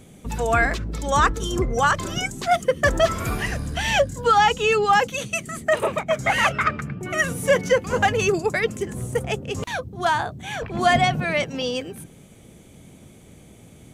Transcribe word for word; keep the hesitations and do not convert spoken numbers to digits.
For blocky walkies? Blocky walkies is such a funny word to say. Well, whatever it means.